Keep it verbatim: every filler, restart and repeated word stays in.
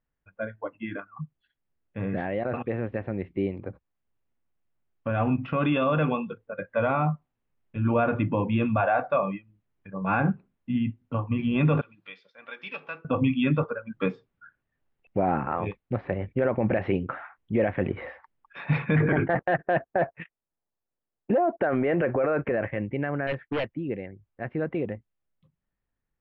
estar en cualquiera, ¿no? Eh, Claro, ya los precios ya son distintos. para un chori ahora, ¿cuánto estará? Estará en un lugar tipo bien barato o bien, pero mal, y dos mil quinientos tres mil pesos. En Retiro está dos mil quinientos tres mil pesos. Wow, Eh, no sé, yo lo compré a cinco. Yo era feliz. Luego también recuerdo que de Argentina una vez fui a Tigre. ¿Has ido a Tigre?